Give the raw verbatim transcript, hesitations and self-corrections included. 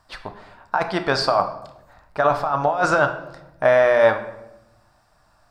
Tipo, aqui, pessoal, aquela famosa é,